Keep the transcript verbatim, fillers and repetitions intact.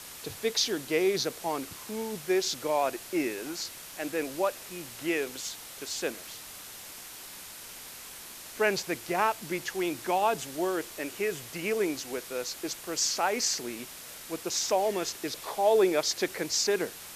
to fix your gaze upon who this God is and then what he gives to sinners. Friends, the gap between God's worth and his dealings with us is precisely what the psalmist is calling us to consider.